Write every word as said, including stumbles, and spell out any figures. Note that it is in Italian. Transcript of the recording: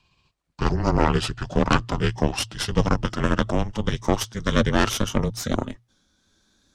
Per un'analisi più corretta dei costi si dovrebbe tenere conto dei costi delle diverse soluzioni.